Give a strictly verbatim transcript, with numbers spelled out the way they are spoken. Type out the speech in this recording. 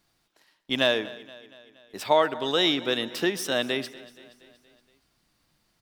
You know, it's hard to believe, but in two Sundays,